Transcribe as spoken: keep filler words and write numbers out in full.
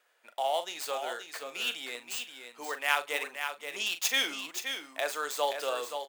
all these other all these comedians, other comedians who are now getting, now getting Me Too'd as a result as of a result